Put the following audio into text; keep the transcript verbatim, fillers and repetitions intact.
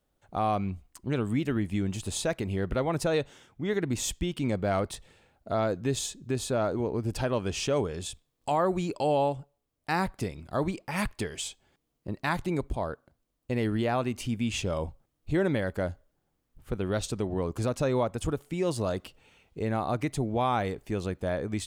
Um, I'm going to read a review in just a second here, but I want to tell you, we are going to be speaking about uh, this, this uh, well, the title of the show is, Are We All Acting? Are we actors and acting a part in a reality T V show here in America for the rest of the world? Because I'll tell you what, that's what it feels like, and I'll get to why it feels like that, at least